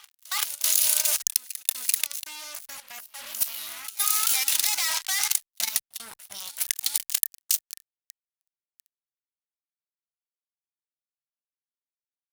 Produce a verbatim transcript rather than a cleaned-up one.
Dan juga dapat baju.